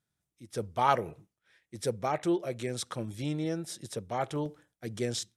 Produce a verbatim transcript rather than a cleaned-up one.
It's a battle. It's a battle against convenience. It's a battle against